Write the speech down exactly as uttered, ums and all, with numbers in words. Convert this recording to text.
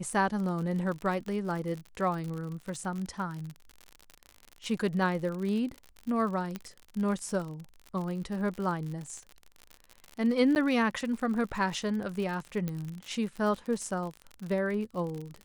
She sat alone in her brightly lighted drawing-room for some time. She could neither read, nor write, nor sew, owing to her blindness, and in the reaction from her passion of the afternoon she felt herself very old